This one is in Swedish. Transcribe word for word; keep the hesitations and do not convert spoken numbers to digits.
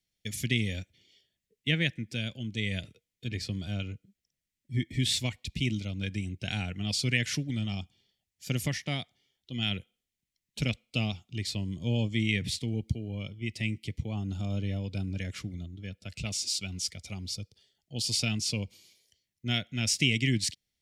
För det, jag vet inte om det liksom är hur, hur svartpillrande det inte är, men alltså reaktionerna, för det första, de är trötta liksom, och vi står på, vi tänker på anhöriga och den reaktionen, du vet, det klassiskt svenska tramset. Och så sen så när, när Stegrud